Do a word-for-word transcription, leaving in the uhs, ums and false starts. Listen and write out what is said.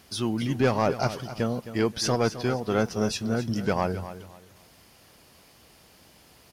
réseau libéral africain et observateur de l'Internationale libérale.